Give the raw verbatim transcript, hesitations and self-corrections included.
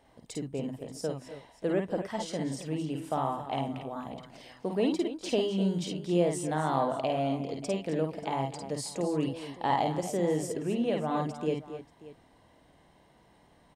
to benefit. So the repercussions really far and wide. We're going to change gears now and take a look at the story, uh, and this is really around the